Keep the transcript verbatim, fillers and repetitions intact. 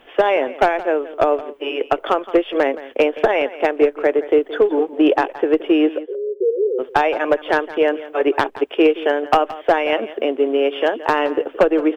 Science, part of, of the accomplishment in science can be accredited to the activities. I am a champion for the application of science in the nation and for the